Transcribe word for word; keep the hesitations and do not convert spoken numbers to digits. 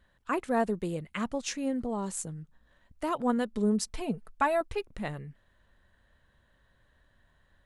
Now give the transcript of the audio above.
I'd rather be an apple tree in blossom, that one that blooms pink by our pig pen.